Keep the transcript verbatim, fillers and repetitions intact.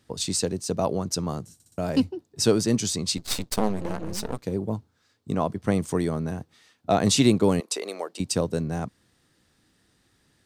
She said it's about once a month. I, so it was interesting. She she told me that. And I said, okay, well, you know, I'll be praying for you on that. Uh, and she didn't go into any more detail than that.